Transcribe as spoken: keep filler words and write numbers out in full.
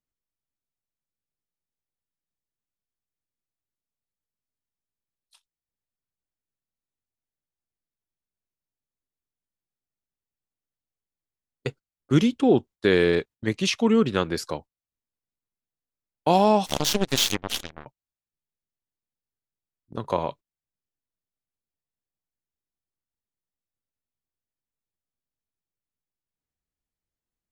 え、ブリトーってメキシコ料理なんですか？ああー、初めて知りました、今。なんか、